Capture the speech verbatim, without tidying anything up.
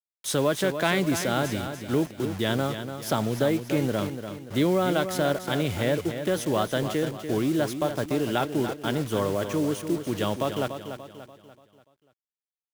उत्सवाच्या कांय दिसां आदीं लोक उद्यानां, सामुदायिक केंद्रां, देवळां लागसार आनी हेर उक्त्या सुवातांचेर होळी लासपा खातीर लाकूड आनी जोळवाच्यो वस्तू पुंजावपाक लागतात.